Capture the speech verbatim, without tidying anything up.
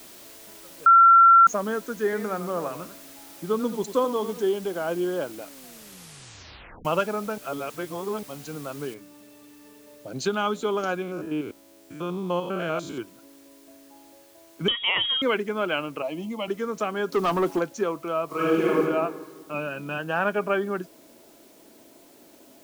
സമയത്ത് ചെയ്യേണ്ട നന്മകളാണ്. ഇതൊന്നും പുസ്തകം നോക്കി ചെയ്യേണ്ട കാര്യമേ അല്ല. മതഗ്രന്ഥം അല്ല. അപ്പോഴേക്ക് നോക്കുമ്പോൾ മനുഷ്യന് നന്മ ചെയ്യും. മനുഷ്യന് ആവശ്യമുള്ള കാര്യങ്ങൾ ചെയ്യും. ഇതൊന്നും നോക്കാൻ ആവശ്യമില്ല. ഇത് പഠിക്കുന്ന പോലെയാണ്. ഡ്രൈവിംഗ് പഠിക്കുന്ന സമയത്ത് നമ്മൾ ക്ലച്ച് ഔട്ടുക, ബ്രേക്ക് ഔട്ടുക. ഞാനൊക്കെ ഡ്രൈവിംഗ് പഠിച്ചു